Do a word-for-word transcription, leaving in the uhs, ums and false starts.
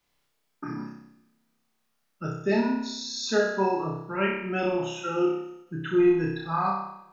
A thin circle of bright metal showed between the top